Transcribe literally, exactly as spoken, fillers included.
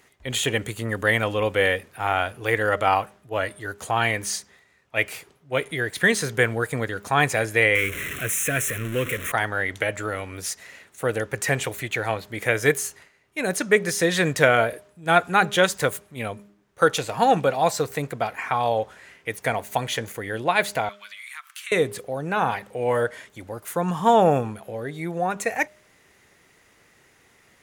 interested in picking your brain a little bit uh, later about what your clients, like what your experience has been working with your clients as they assess and look at primary bedrooms for their potential future homes, because it's, you know, it's a big decision to not not just to, you know, purchase a home, but also think about how it's going to function for your lifestyle, whether you have kids or not, or you work from home, or you want to